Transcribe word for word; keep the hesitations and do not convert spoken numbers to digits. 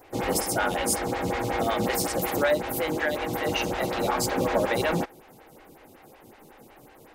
This is not as, um, this is a thread fin dragonfish, Echiostoma barbatum.